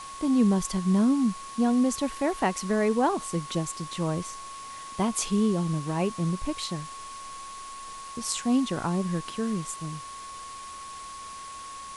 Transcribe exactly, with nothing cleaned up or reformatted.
"Then you must have known young Mister Fairfax very well," suggested Joyce. "That's he on the right in the picture." The stranger eyed her curiously.